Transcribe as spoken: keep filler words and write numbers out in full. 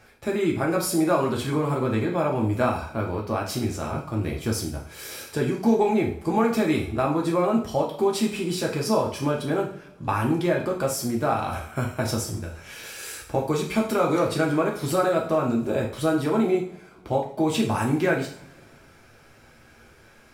테디 반갑습니다. 오늘도 즐거운 하루가 되길 바라봅니다. 라고 또 아침 인사 건네해 주셨습니다. 자, 육구오공님 굿모닝 테디. 남부지방은 벚꽃이 피기 시작해서 주말쯤에는 만개할 것 같습니다. 하셨습니다. 벚꽃이 폈더라고요. 지난 주말에 부산에 갔다 왔는데 부산 지역은 이미 벚꽃이 만개하기